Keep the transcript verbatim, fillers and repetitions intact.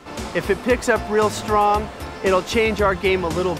If it picks up real strong, it'll change our game a little